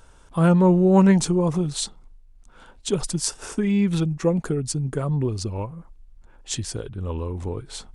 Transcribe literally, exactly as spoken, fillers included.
I am a warning to others, just as thieves and drunkards and gamblers are, she said in a low voice.